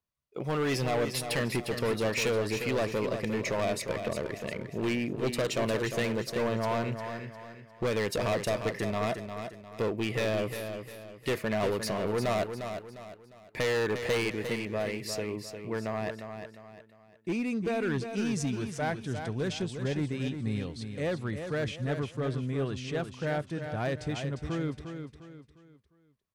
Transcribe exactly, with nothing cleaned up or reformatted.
one reason I would turn people towards our show is if you like a like a neutral aspect on everything. We will touch on everything that's going on, whether it's a hot topic or not, but we have different outlooks on it. We're not paired or paid with anybody, so we're not. Eating better is easy with Factor's delicious, ready-to-eat meals. Every fresh, never-frozen meal is chef-crafted, dietitian-approved.